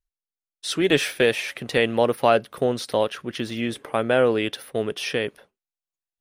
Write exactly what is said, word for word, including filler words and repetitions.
Swedish fish contain modified cornstarch which is used primarily to form its shape.